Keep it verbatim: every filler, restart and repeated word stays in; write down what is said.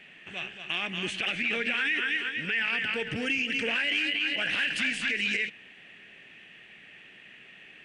आप मुस्ताफी हो जाएं, मैं आपको पूरी इंक्वायरी और हर चीज के लिए